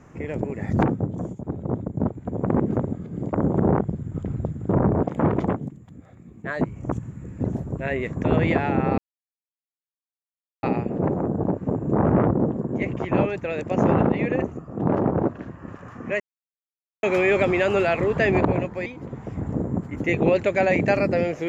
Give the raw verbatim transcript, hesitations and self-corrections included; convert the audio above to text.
Qué locura esto. Nadie. Nadie. Estoy a diez kilómetros de Paso de los Libres. Que me iba caminando en la ruta y me dijo que no podía ir. Y te, como él toca la guitarra también me subí.